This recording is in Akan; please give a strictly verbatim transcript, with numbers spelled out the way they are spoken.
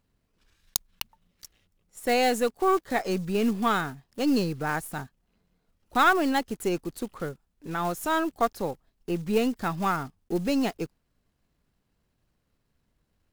Sɛ yɛdze kor ka ebien ho a, yɛnya ebiasa. Kwame na kita ekutu kor, na ɔsan kɔtɔ ebien ka ho a, obenya ek